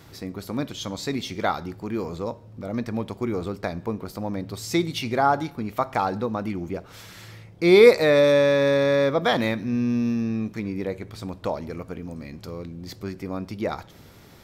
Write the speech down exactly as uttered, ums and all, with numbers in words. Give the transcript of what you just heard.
Se in questo momento ci sono sedici gradi, curioso, veramente molto curioso il tempo in questo momento, sedici gradi, quindi fa caldo ma diluvia. E eh, va bene, mm, quindi direi che possiamo toglierlo per il momento, il dispositivo antighiaccio.